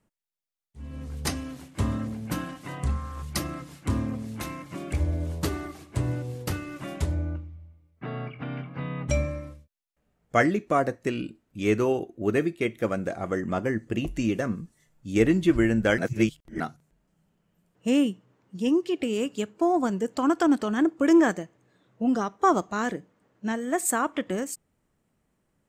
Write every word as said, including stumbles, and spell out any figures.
பள்ளிப்பாடத்தில் ஏதோ உதவி கேட்க வந்த அவள் மகள் பிரீத்தியிடம் எரிஞ்சு விழுந்தாள். ஏய், என்கிட்டயே எப்போ வந்து தொண தொண தொணன்னு பிடுங்காத. உங்க அப்பாவை பாரு, நல்லா சாப்பிட்டுட்டு